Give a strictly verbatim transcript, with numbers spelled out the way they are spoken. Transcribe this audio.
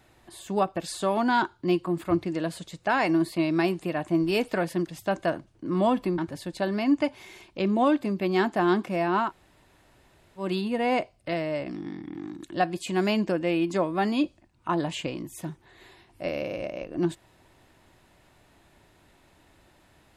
sua persona nei confronti della società e non si è mai tirata indietro, è sempre stata molto impegnata socialmente e molto impegnata anche a favorire eh, l'avvicinamento dei giovani alla scienza. Eh, non